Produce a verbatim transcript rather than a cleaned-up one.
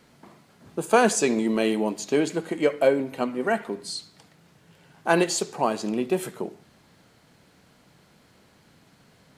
The first thing you may want to do is look at your own company records. And it's surprisingly difficult.